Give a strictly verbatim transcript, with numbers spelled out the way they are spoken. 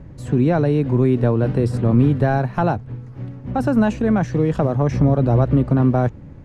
سوریه علیه گروه دولت اسلامی در حلب. پس از نشر مشروع خبرها شما را دعوت میکنم به